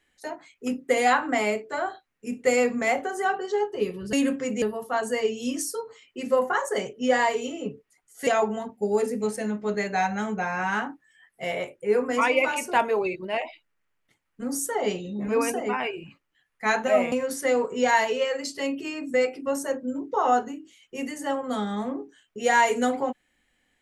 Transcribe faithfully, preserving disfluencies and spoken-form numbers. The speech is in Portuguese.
e ter a meta, e ter metas e objetivos. O filho pedir, eu vou fazer isso e vou fazer. E aí, se alguma coisa e você não poder dar, não dá. É, eu mesmo aí faço... é que está meu erro, né? Não sei. O meu erro está aí. Cada um é. o seu... E aí eles têm que ver que você não pode e dizer um não. E aí não